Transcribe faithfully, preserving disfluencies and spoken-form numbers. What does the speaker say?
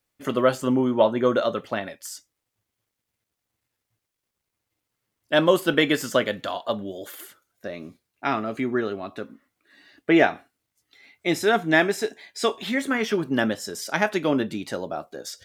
for the rest of the movie while they go to other planets. And most of the biggest is like a dog, a wolf thing. I don't know if you really want to. But yeah. Instead of Nemesis... So here's my issue with Nemesis. I have to go into detail about this.